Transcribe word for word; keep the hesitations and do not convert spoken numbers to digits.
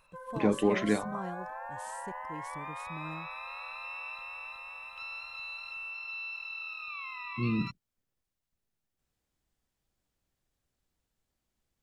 比较多，是这样吗？嗯。